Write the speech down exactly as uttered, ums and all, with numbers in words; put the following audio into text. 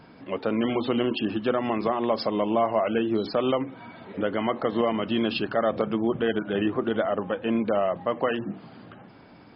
watannin musulunci hijiran manzon Allah sallallahu alaihi wasallam daga Makka zuwa Madina shekara ta dubu ɗaya da ɗari hudu da arba'in da bakwai